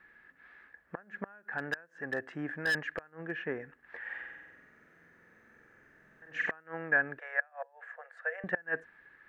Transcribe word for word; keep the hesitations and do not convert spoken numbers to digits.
Manchmal kann das in der tiefen Entspannung geschehen. Entspannung, dann gehe auf unsere Internet